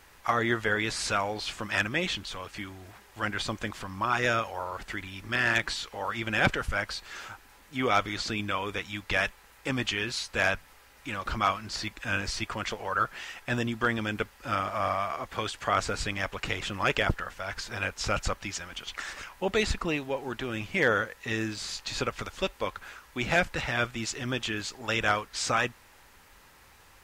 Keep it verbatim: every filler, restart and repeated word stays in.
are your various cells from animation. So if you render something from Maya or three D Max or even After Effects, you obviously know that you get images that you know come out in, se in a sequential order, and then you bring them into uh, a post-processing application like After Effects, and it sets up these images. Well, basically what we're doing here is to set up for the flipbook, we have to have these images laid out side